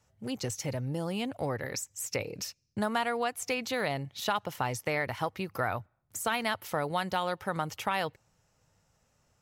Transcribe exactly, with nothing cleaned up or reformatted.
We just hit a million orders stage. No matter what stage you're in, Shopify's there to help you grow. Sign up for a one dollar per month trial